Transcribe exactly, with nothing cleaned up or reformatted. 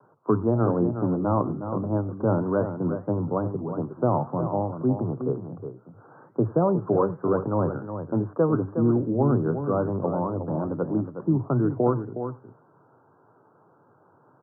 For generally, in the mountains, a man's gun rests in the same blanket with himself on all sleeping occasions. They sallied forth to reconnoiter, and discovered a few warriors driving along a band of at least two hundred horses.